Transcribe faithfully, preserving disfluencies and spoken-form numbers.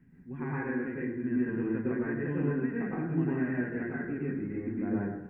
Well, how does it affect the mental? Because like, so let's say if I do want to have that type of empathy, then be like,